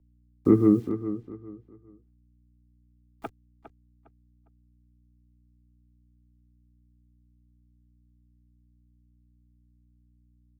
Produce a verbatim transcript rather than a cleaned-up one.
Hı hı, hı hı, hı hı, hı hı.